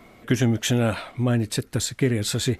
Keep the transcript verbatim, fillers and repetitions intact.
Kysymyksenä mainitset tässä kirjassasi